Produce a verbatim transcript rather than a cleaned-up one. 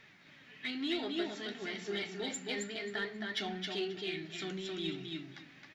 I knew a person who has met both Alvin Tan Cheong Kheng and Sonny Liew.